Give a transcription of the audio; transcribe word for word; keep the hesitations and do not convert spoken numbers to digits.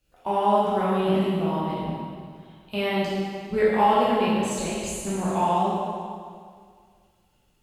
all growing and evolving. And we're all going to make mistakes, and we're all